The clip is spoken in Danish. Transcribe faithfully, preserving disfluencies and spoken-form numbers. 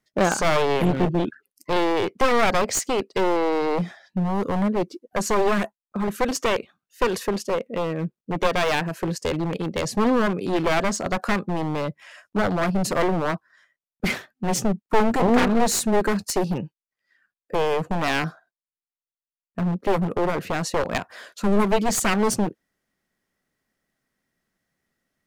Ja, så øh, øh, derudover er der ikke sket øh, noget underligt. Altså, jeg holdt fødselsdag, fælles fødselsdag. Øh, min datter og jeg har fødselsdag lige med en dags mellemrum i lørdags, og der kom min øh, mormor og hendes oldemor med sådan en bunke uh. gamle smykker til hende. Øh, hun er, ja, hun bliver hun otteoghalvfjerds år, ja. Så hun har virkelig samlet sådan